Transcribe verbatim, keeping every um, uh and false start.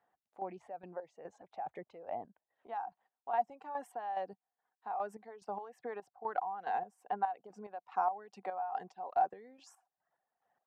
forty-seven verses of chapter two in. Yeah. Well, I think how I said, how I was encouraged, the Holy Spirit is poured on us, and that gives me the power to go out and tell others.